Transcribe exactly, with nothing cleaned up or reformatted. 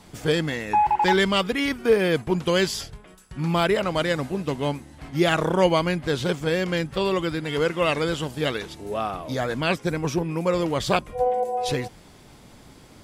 F M, telemadrid punto es, mariano mariano punto com y arroba Mentes F M en todo lo que tiene que ver con las redes sociales. Wow. Y además tenemos un número de WhatsApp, seis